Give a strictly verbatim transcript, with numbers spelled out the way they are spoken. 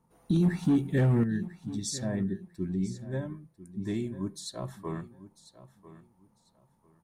If he ever decided to leave them, they would suffer.